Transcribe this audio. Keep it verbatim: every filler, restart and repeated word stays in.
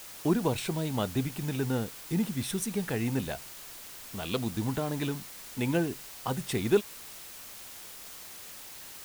ഒരു വർഷമായി മദ്യപിക്കുന്നില്ലെന്ന് എനിക്ക് വിശ്വസിക്കാൻ കഴിയുന്നില്ല. നല്ല ബുദ്ധിമുട്ടാണെങ്കിലും നിങ്ങൾ അത് ചെയ്തല്ലോ.